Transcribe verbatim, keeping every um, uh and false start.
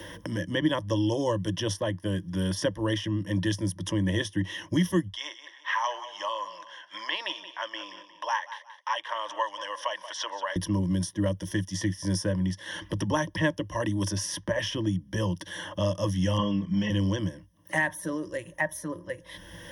maybe not the lore, but just like the the separation and distance between the history. We forget how young many, I mean, black icons were when they were fighting for civil rights movements throughout the fifties, sixties, and seventies. But the Black Panther Party was especially built uh, of young men and women. Absolutely, absolutely.